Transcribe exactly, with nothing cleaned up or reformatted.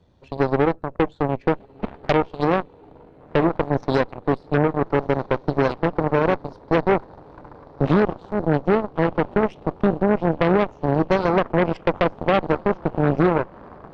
Тебя заберут на курсы, ничего, хорошие дела, поехал на сиятель, то есть не могут органы такие делать. Поэтому говорят, если плохой вир, судный день, это то, что ты должен бояться, не дай Аллах, можешь копать правду, то, что ты не делаешь.